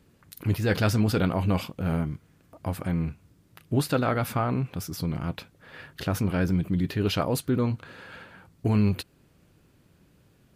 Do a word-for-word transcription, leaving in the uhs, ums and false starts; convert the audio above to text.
Mit dieser Klasse muss er dann auch noch äh, auf ein Osterlager fahren. Das ist so eine Art Klassenreise mit militärischer Ausbildung. Und